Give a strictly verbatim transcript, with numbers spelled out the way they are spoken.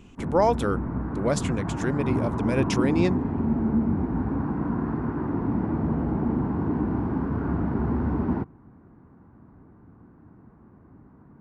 Gibraltar, the western extremity of the Mediterranean,